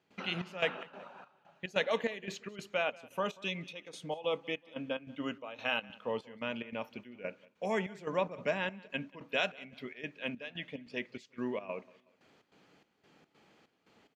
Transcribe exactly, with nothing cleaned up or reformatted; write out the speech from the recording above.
he's like, he's like, okay, this screw is bad. So first thing, take a smaller bit and then do it by hand, because you're manly enough to do that. Or use a rubber band and put that into it, and then you can take the screw out.